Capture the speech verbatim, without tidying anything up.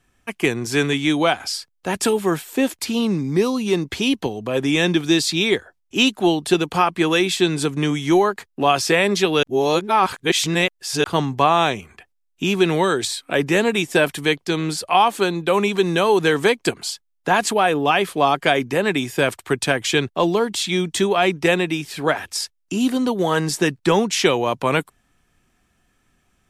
Americans in the U S That's over fifteen million people by the end of this year, equal to the populations of New York, Los Angeles, combined. Even worse, identity theft victims often don't even know they're victims. That's why LifeLock Identity Theft Protection alerts you to identity threats, even the ones that don't show up on a